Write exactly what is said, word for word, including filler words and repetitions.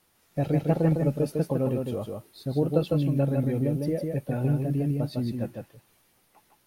Herritarren protesta koloretsua, segurtasun indarren biolentzia eta agintarien pasibitatea.